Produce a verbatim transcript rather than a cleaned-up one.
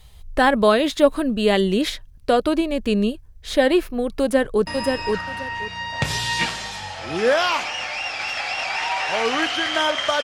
তাঁর বয়স যখন বিয়াল্লিশ, ততদিনে তিনি শরীফ মুর্তজার অত্যাচার অত্যাচার